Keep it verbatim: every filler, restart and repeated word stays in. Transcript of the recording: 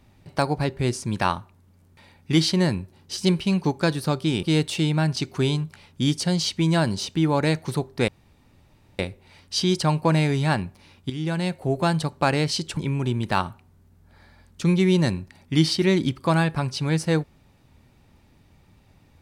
했다고 발표했습니다. 리 씨는 시진핑 국가주석이 취임한 직후인 이천십이년 십이월에 구속돼 시 정권에 의한 일련의 고관 적발의 시총 인물입니다. 중기위는 리 씨를 입건할 방침을 세우고